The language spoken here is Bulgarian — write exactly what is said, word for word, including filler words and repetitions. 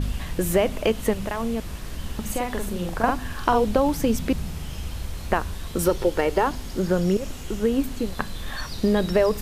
Z е централният на всяка снимка, а отдолу се изписва за победа, за мир, за истина. На две от